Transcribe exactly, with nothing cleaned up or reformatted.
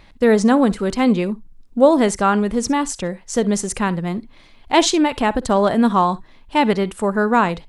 "There is no one to attend you. Wool has gone with his master," said Missus Condiment, as she met Capitola in the hall, habited for her ride.